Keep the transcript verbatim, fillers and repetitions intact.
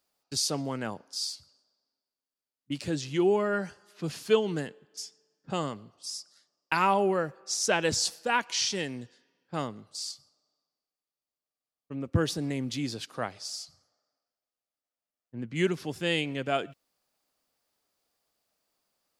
to someone else. Because your fulfillment comes. Our satisfaction comes from the person named Jesus Christ. And the beautiful thing about